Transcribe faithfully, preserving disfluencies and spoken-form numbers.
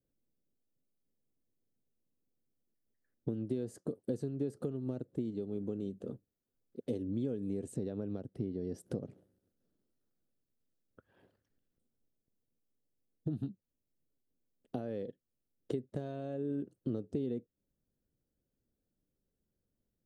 Un dios, co- es un dios con un martillo muy bonito. El Mjolnir se llama el martillo y es Thor. A ver, ¿qué tal? No te diré,